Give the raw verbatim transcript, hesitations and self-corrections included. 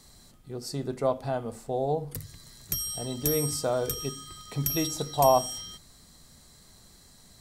you'll see the drop hammer fall, and in doing so it completes the path